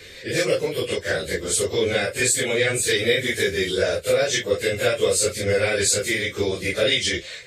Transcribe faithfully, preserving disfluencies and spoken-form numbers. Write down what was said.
Ed è un racconto toccante questo, con testimonianze inedite del tragico attentato al Satimerale satirico di Parigi,